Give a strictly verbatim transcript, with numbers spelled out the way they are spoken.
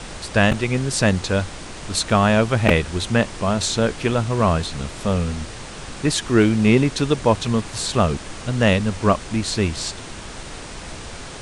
Standing in the centre, the sky overhead was met by a circular horizon of foam. This grew nearly to the bottom of the slope and then abruptly ceased.